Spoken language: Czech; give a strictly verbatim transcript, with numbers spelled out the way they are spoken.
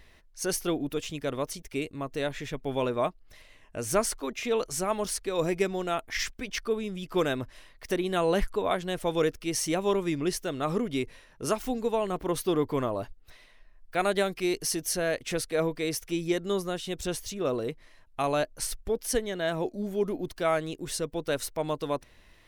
sestrou útočníka dvacítky Matyáše Šapovaliva, zaskočil zámořského hegemona špičkovým výkonem, který na lehkovážné favoritky s javorovým listem na hrudi zafungoval naprosto dokonale. Kanaďanky sice české hokejistky jednoznačně přestřílely, ale z podceněného úvodu utkání už se poté vzpamatovat